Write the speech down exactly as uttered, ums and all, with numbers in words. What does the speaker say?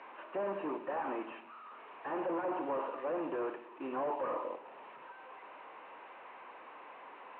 extensive damage, and the light was rendered inoperable.